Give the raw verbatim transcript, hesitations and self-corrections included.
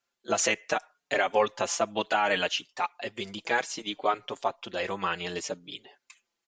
La setta era volta a sabotare la città e vendicarsi di quanto fatto dai Romani alle Sabine.